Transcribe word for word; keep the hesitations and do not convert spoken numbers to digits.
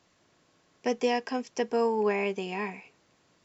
But they are comfortable where they are.